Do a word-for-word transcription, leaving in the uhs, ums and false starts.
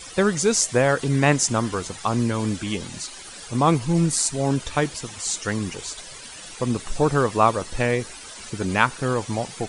There exists there immense numbers of unknown beings, among whom swarm types of the strangest, from the porter of La Rapée to the knacker of Montfaucon.